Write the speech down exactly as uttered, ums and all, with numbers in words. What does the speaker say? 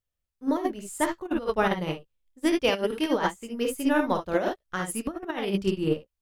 মই বিশ্বাস কৰিব পৰা নাই যে তেওঁলোকে ৱাশ্বিং মেচিনৰ মটৰত আজীৱন ৱাৰেণ্টি দিয়ে।